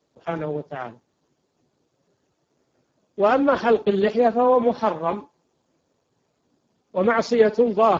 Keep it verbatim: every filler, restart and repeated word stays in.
سبحانه وتعالى. وأما حلق اللحية فهو محرم ومعصية ظاهرة